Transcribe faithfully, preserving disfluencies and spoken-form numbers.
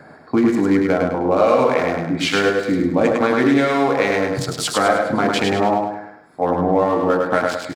please leave them below, and be sure to like my video and subscribe to my channel for more WordPress tutorials.